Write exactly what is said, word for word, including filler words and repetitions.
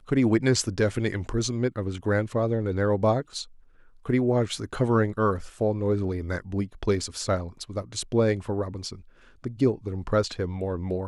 Could he witness the definite imprisonment of his grandfather in the narrow box? Could he watch the covering earth fall noisily in that bleak place of silence without displaying for Robinson the guilt that impressed him more and more?